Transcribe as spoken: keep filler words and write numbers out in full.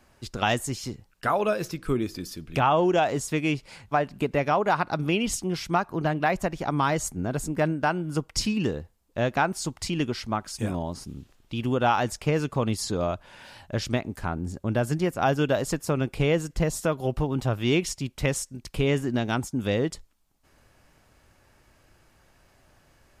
dreißig Gouda ist die Königsdisziplin. Gouda ist wirklich, weil der Gouda hat am wenigsten Geschmack und dann gleichzeitig am meisten. Ne? Das sind dann, dann subtile, äh, ganz subtile Geschmacksnuancen, ja, die du da als Käsekonnoisseur äh, schmecken kannst. Und da sind jetzt also, da ist jetzt so eine Käsetestergruppe unterwegs, die testen Käse in der ganzen Welt.